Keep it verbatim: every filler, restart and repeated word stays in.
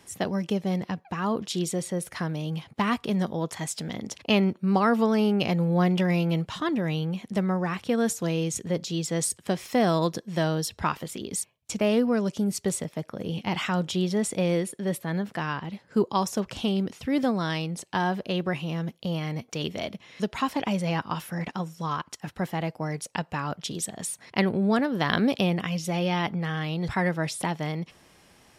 that were given about Jesus's coming back in the Old Testament, and marveling and wondering and pondering the miraculous ways that Jesus fulfilled those prophecies. Today, we're looking specifically at how Jesus is the Son of God who also came through the lines of Abraham and David. The prophet Isaiah offered a lot of prophetic words about Jesus, and one of them in Isaiah nine, part of verse seven,